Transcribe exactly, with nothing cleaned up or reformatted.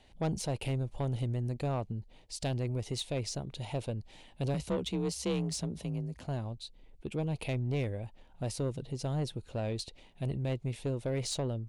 Once I came upon him in the garden, standing with his face up to heaven, and I thought he was seeing something in the clouds, but when I came nearer, I saw that his eyes were closed, and it made me feel very solemn